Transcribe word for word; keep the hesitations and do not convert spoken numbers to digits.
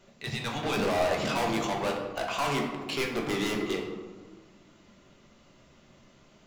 Is in the movie like how he convert, like how he came to believe in